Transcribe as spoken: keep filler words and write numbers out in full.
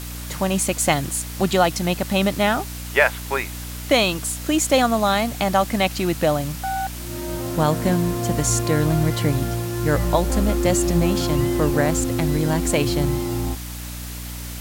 twenty-six cents. Would you like to make a payment now? Yes, please. Thanks. Please stay on the line and I'll connect you with billing. Welcome to the Sterling Retreat, your ultimate destination for rest and relaxation.